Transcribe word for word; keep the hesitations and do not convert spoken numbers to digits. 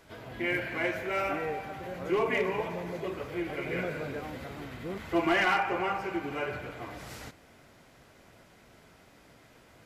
कि फैसला जो भी हो उसको तस्लीम कर लिया। तो मैं आप तमाम से भी गुजारिश करता हूँ